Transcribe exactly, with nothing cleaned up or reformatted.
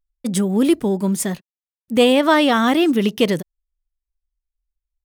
ജോലി പോകും സർ. ദയവായി ആരെയും വിളിക്കരുത്.